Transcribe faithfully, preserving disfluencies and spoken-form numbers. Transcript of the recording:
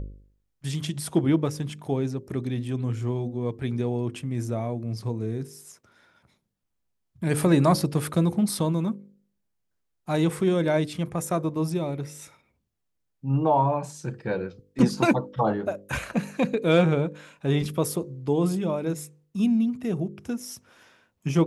A gente descobriu bastante coisa, progrediu no jogo, aprendeu a otimizar alguns rolês. Aí eu falei, nossa, eu tô ficando com sono, né? Aí eu fui olhar e tinha passado doze horas. Nossa, cara, isso é factuário. Aham. A gente passou doze horas ininterruptas